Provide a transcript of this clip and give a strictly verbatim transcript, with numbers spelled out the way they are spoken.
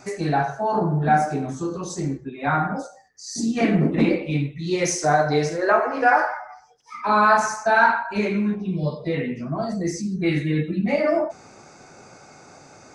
que las fórmulas que nosotros empleamos siempre empieza desde la unidad hasta el último término, ¿no? Es decir, desde el primero